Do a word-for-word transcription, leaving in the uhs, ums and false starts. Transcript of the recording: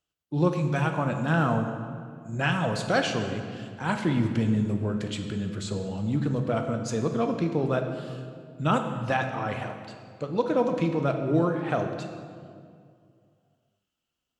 looking back on it now, now especially, after you've been in the work that you've been in for so long, you can look back on it and say, look at all the people that, not that I helped, but look at all the people that were helped